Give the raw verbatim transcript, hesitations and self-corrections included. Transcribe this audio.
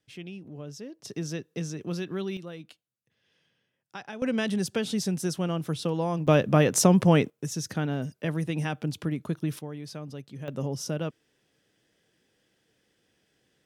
Was it? Is it? Is it? Was it really like? I, I would imagine, especially since this went on for so long. But by at some point, this is kind of everything happens pretty quickly for you. Sounds like you had the whole setup.